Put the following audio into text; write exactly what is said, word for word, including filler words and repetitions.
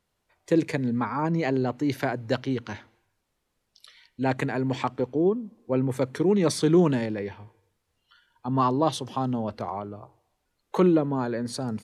تلك المعاني اللطيفة الدقيقة، لكن المحققون والمفكرون يصلون إليها. أما الله سبحانه وتعالى كلما الإنسان